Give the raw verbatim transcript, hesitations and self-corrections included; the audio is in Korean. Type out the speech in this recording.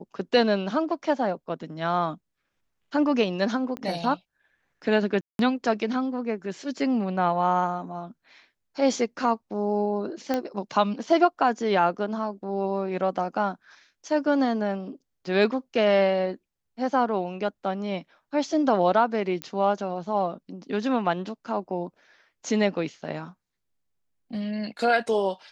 그때는 한국 회사였거든요. 한국에 있는 한국 회사. 네. 그래서 그 전형적인 한국의 그 수직 문화와 막 회식하고 새벽, 뭐 밤, 새벽까지 야근하고 이러다가 최근에는 이제 외국계 회사로 옮겼더니 훨씬 더 워라밸이 좋아져서 이제 요즘은 만족하고 지내고 있어요. 음, 그래도